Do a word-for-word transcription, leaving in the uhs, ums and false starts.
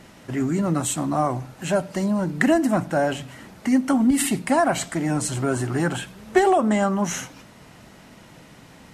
O hino nacional já tem uma grande vantagem, tenta unificar as crianças brasileiras, pelo menos